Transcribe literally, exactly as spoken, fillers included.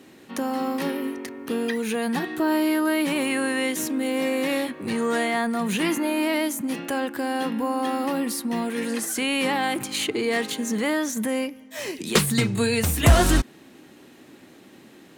Той тупы уже напоила ею весь мир. Милая, но в жизни есть не только боль. Сможешь засиять еще ярче звезды, если бы слезы